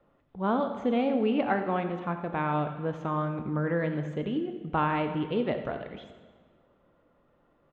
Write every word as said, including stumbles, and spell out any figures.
Well, today we are going to talk about the song Murder in the City by the Avett Brothers.